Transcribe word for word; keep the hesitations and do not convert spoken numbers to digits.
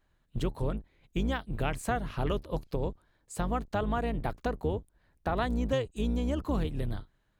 ᱡᱚᱠᱷᱚᱱ ᱤᱧᱟᱹᱜ ᱜᱟᱨᱥᱟᱨ ᱦᱟᱞᱚᱛ ᱚᱠᱛᱚ ᱥᱟᱶᱟᱨ ᱛᱟᱞᱢᱟ ᱨᱮᱱ ᱰᱟᱠᱛᱟᱨ ᱠᱚ ᱛᱟᱞᱟ ᱧᱤᱫᱟᱹ ᱤᱧ ᱧᱮᱧᱮᱞ ᱠᱚ ᱦᱮᱡ ᱞᱮᱱᱟ ᱾